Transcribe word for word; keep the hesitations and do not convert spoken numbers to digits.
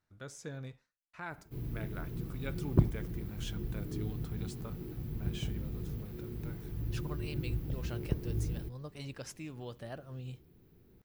beszélni. Hát, meglátjuk. Ugye a True Detective-nek sem tett jót, hogy azt a első évadot folytatták. És akkor én még gyorsan kettő címet mondok. Egyik a Stillwater, ami